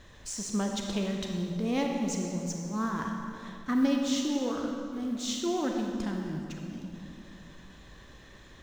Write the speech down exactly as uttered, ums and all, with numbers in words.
as much care to my dad as he was alive. I made sure, made sure he'd come after me.